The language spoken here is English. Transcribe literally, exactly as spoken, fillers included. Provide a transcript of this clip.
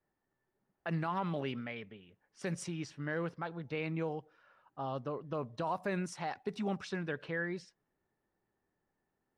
anomaly, maybe, since he's familiar with Mike McDaniel. Uh, the the Dolphins had fifty-one percent of their carries